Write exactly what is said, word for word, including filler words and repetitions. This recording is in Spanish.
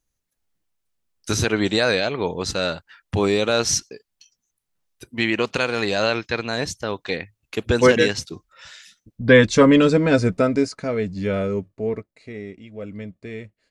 ¿Te serviría de algo? O sea, ¿pudieras eh, vivir otra realidad alterna a esta o qué? ¿Qué Pues, pensarías tú? de hecho, a mí no se me hace tan descabellado porque igualmente